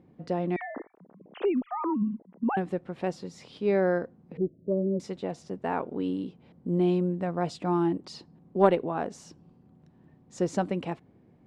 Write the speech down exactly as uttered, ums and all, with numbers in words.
Diner. One of the professors here who strongly suggested that we name the restaurant what it was. So something cafe.